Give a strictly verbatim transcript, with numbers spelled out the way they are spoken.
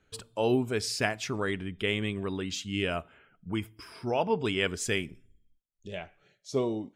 oversaturated gaming release year we've probably ever seen. Yeah. So